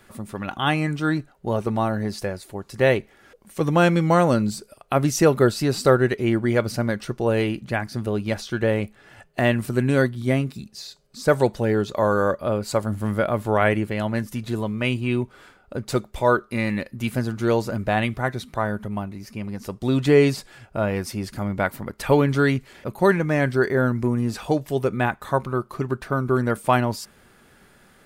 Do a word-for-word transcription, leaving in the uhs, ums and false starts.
From, from an eye injury, we'll have to monitor his stats for today. For the Miami Marlins, Avisail Garcia started a rehab assignment at triple A Jacksonville yesterday. And for the New York Yankees, several players are uh, suffering from a variety of ailments. D J LeMahieu uh, took part in defensive drills and batting practice prior to Monday's game against the Blue Jays, uh, as he's coming back from a toe injury. According to manager Aaron Boone, he's hopeful that Matt Carpenter could return during their finals.